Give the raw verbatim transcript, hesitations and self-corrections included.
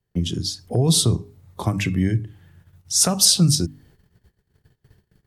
changes also contribute. Substances